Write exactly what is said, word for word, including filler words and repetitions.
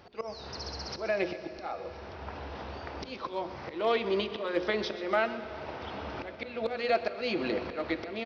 fueran ejecutados. Dijo el hoy ministro de Defensa alemán que aquel lugar era terrible, pero que también